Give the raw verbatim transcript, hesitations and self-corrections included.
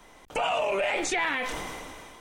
Boom! Headshot!